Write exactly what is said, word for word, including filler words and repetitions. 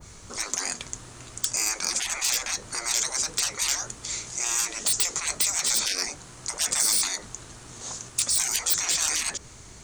and brand. And I measured it. I measured it with a tape measure, and it's two point two inches high. The width is the same. So I'm just going to show you that.